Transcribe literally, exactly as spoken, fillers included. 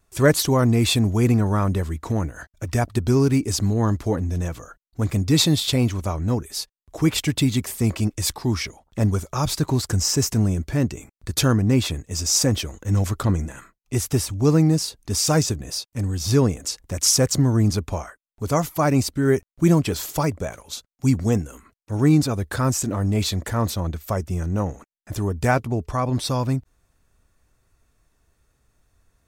Threats to our nation waiting around every corner. Adaptability is more important than ever. When conditions change without notice, quick strategic thinking is crucial. And with obstacles consistently impending, determination is essential in overcoming them. It's this willingness, decisiveness, and resilience that sets Marines apart. With our fighting spirit, we don't just fight battles, we win them. Marines are the constant our nation counts on to fight the unknown. And through adaptable problem solving,